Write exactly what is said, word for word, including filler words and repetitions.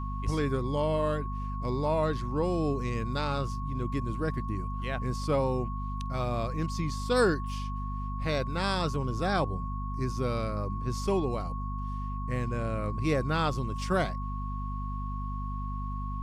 played a large a large role in Nas, you know, getting his record deal. Yeah. And so uh, M C Search had Nas on his album, his uh, his solo album, and uh, he had Nas on the track.